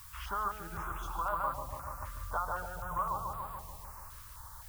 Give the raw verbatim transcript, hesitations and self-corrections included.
Sure, hit the subscribe button down there below.